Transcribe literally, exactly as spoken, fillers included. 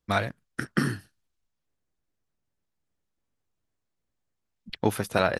Vale. Uf, esta la,